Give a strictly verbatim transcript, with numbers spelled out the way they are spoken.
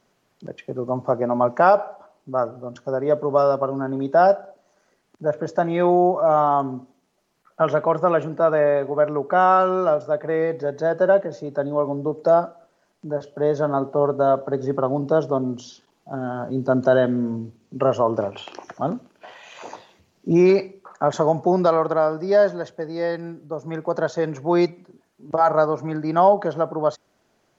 Veig que tothom fa que no amb el cap. Val, doncs quedaria aprovada per unanimitat. Després teniu eh, els acords de la Junta de Govern Local, els decrets, etcètera, que si teniu algun dubte, després en el torn de pregs i preguntes doncs, eh, intentarem resoldre'ls. Val? I el segon punt de l'ordre del dia és l'expedient dos mil quatre-cents vuit barra dos mil dinou, que és l'aprovació